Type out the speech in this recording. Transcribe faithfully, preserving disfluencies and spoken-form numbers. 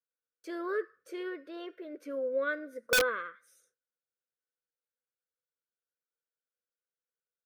To look too deep into one's glass.